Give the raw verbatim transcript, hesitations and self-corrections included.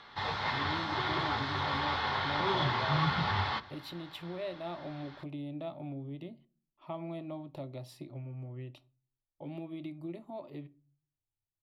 Eki nikihwera omu kurinda omubiri hamwe n'obutagasi omu mubiri. Omubiri guriho